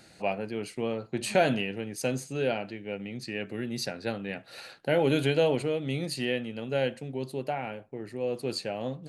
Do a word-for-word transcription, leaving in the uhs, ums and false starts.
吧，他就说会劝你说你三思呀，这个民营企业不是你想象的那样。但是我就觉得，我说民营企业你能在中国做大或者说做强。